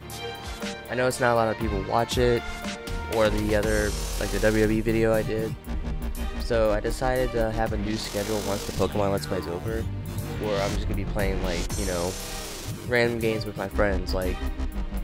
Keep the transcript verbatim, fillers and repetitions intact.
I know it's not a lot of people watch it, or the other, like the W W E video I did. So I decided to have a new schedule once the Pokemon Let's Play is over, where I'm just gonna be playing like, you know, random games with my friends, like